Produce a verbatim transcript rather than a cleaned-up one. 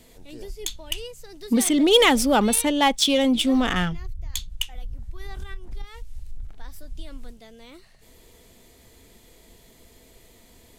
Musulmi na zuwa masallaci ran Juma'a.